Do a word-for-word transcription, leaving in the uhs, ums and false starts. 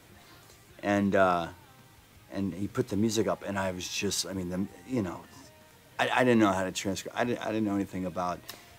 and uh, and he put the music up, and I was just, I mean, the, you know, I, I didn't know how to transcribe. I didn't, I didn't know anything about